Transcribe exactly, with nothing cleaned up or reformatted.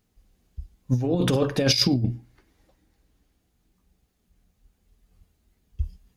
Wo drückt der Schuh?